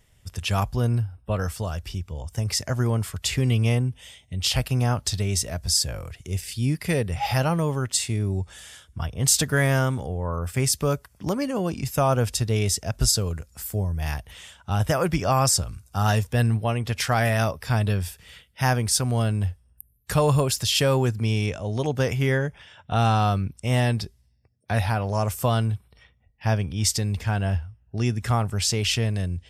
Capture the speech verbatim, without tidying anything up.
with the Joplin Butterfly people. Thanks everyone for tuning in and checking out today's episode. If you could head on over to my Instagram or Facebook, let me know what you thought of today's episode format. Uh, that would be awesome. Uh, I've been wanting to try out kind of having someone co-host the show with me a little bit here. Um, and I had a lot of fun having Easton kind of lead the conversation and